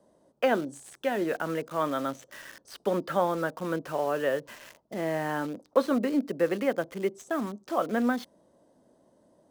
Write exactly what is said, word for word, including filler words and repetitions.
älskar ju amerikanernas spontana kommentarer. Eh, och som inte behöver leda till ett samtal. Men man